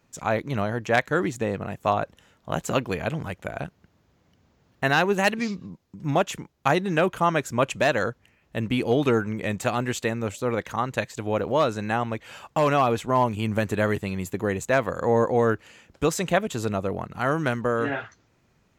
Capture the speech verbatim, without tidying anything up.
I, you know, I heard Jack Kirby's name and I thought, well, that's ugly. I don't like that. And I was had to be much. I had to know comics much better and be older and, and to understand the sort of the context of what it was. And now I'm like, oh no, I was wrong. He invented everything and he's the greatest ever. Or, or Bill Sienkiewicz is another one. I remember. Yeah.